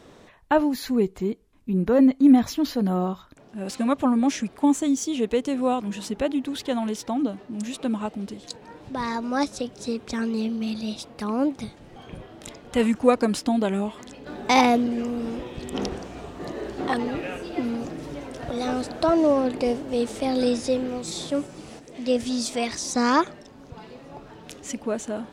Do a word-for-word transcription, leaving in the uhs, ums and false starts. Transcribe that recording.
À vous souhaiter une bonne immersion sonore. Euh, parce que moi, pour le moment, je suis coincée ici, j'ai pas été voir, donc je sais pas du tout ce qu'il y a dans les stands, donc juste de me raconter. Bah, moi, c'est que j'ai bien aimé les stands. T'as vu quoi comme stand alors ? Euh... euh L'instant où on devait faire les émotions, des vice-versa. C'est quoi ça ?